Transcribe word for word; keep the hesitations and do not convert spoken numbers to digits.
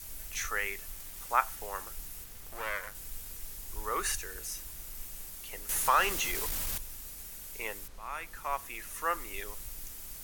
trade platform where roasters can find you and buy coffee from you